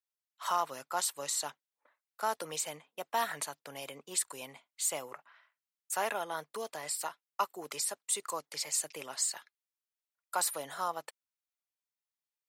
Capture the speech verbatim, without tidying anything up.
Haavoja kasvoissa, kaatumisen ja päähän sattuneiden iskujen seura, sairaalaan tuotaessa akuutissa psykoottisessa tilassa. Kasvojen haavat